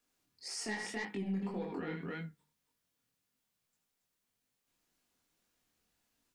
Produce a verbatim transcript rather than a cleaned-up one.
Sat in the courtroom.